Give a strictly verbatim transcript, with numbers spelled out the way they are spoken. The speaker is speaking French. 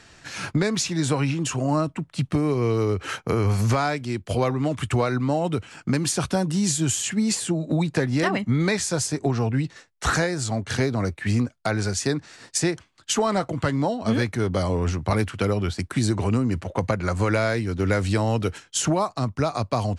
Même si les origines sont un tout petit peu euh, euh, vagues et probablement plutôt allemandes, même certains disent suisse ou, ou italienne, ah oui. mais ça c'est aujourd'hui très ancré dans la cuisine alsacienne. C'est soit un accompagnement avec, mmh. euh, bah, je parlais tout à l'heure de ces cuisses de grenouille, mais pourquoi pas de la volaille, de la viande, soit un plat à part entière.